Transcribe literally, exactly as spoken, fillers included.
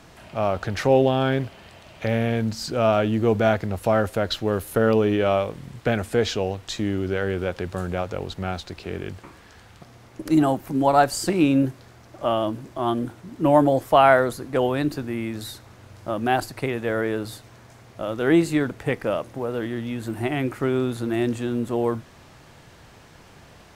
uh, control line, and uh, you go back and the fire effects were fairly uh, beneficial to the area that they burned out that was masticated. You know, from what I've seen um, on normal fires that go into these uh, masticated areas, uh, they're easier to pick up, whether you're using hand crews and engines or